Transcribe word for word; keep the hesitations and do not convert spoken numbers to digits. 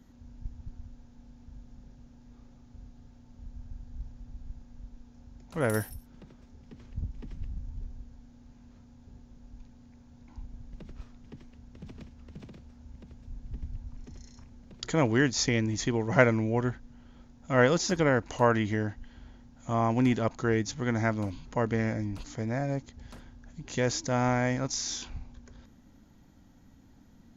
Whatever. Kind of weird seeing these people ride on water. Alright, let's look at our party here. Uh, we need upgrades. We're going to have a Barbarian Fanatic. Guest die. Let's...